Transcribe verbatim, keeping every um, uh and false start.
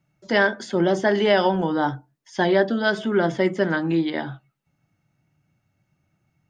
Ostean solasaldia egongo da, saiatu da zu lasaitzen langilea.